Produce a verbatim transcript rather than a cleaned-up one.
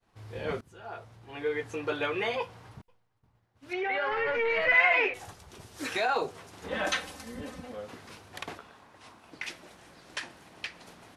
Hey, what's up? Wanna go get some bologna? Bologna! Let's go! Yeah.